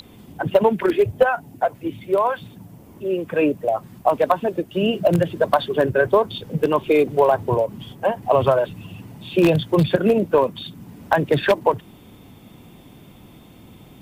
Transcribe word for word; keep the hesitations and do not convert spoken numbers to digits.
Em sembla un projecte ambiciós i increïble. El que passa que aquí hem de ser capaços entre tots de no fer volar coloms. Eh? Aleshores, si ens concernim tots en què això pot